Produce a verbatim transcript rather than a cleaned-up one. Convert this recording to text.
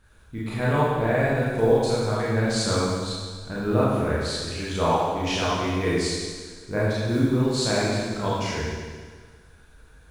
You cannot bear the thought of having them stones, and Lovelace is resolved you shall be his, let who will say to the contrary.